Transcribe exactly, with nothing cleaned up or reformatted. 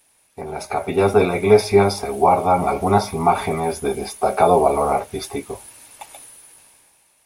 En las capillas de la iglesia se guardan algunas imágenes de destacado valor artístico.